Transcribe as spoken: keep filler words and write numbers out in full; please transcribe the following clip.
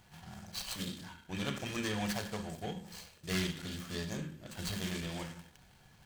있습니다. 오늘은 본문 내용을 살펴보고 내일 그 이후에는 전체적인 내용을